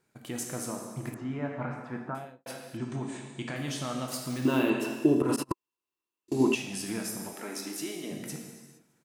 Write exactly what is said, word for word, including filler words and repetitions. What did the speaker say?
как я сказал, где расцветает любовь. И, конечно, она вспоминает образ очень известного произведения, где